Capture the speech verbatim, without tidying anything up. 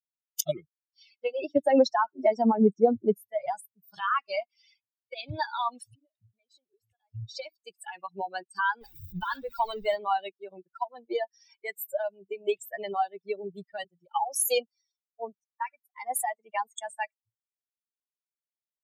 Hallo. René, ich würde sagen, wir starten gleich einmal mit dir und mit der ersten Frage. Denn ähm, viele Menschen in Österreich beschäftigt es einfach momentan. Wann bekommen wir eine neue Regierung? Bekommen wir jetzt ähm, demnächst eine neue Regierung? Wie könnte die aussehen? Und da gibt es eine Seite, die ganz klar sagt,